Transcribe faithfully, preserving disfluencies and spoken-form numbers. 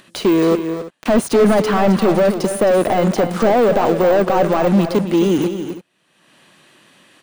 to how to steward my time to work, to save, and to pray about where God wanted me to be.